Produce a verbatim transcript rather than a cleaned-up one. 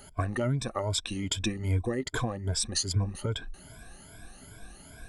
I'm going to ask you to do me a great kindness, Missus Mumford.